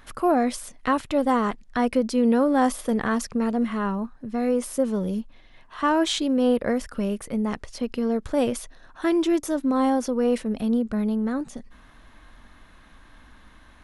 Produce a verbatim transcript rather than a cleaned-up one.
Of course, after that, I could do no less than ask Madame How, very civilly, how she made earthquakes in that particular place, hundreds of miles away from any burning mountain.